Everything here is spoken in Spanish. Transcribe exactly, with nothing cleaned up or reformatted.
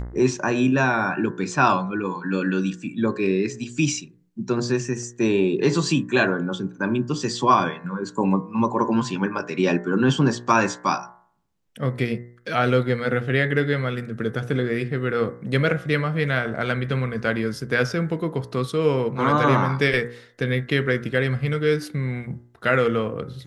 es ahí la, lo pesado, ¿no? Lo, lo, lo, difi- lo que es difícil. Entonces, este, eso sí, claro, en los entrenamientos es suave, ¿no? Es como, no me acuerdo cómo se llama el material, pero no es una espada espada. Ok, a lo que me refería creo que malinterpretaste lo que dije, pero yo me refería más bien al, al ámbito monetario. ¿Se te hace un poco costoso Ah, monetariamente tener que practicar? Imagino que es mm, caro los,